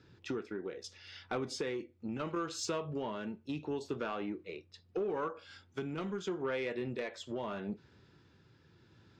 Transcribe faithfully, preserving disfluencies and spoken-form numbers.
two or three ways. I would say number sub one equals the value eight, or the numbers array at index one